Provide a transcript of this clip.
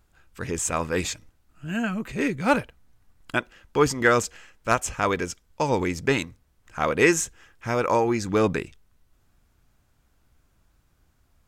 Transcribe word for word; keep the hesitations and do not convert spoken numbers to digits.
for his salvation. Yeah, okay, got it. And boys and girls, that's how it has always been. How it is, how it always will be.